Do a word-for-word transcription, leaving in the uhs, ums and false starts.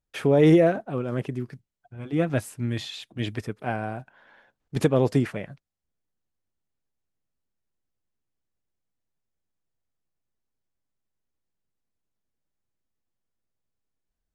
شوية، او الاماكن دي ممكن تبقى غالية، بس مش مش بتبقى بتبقى لطيفة يعني.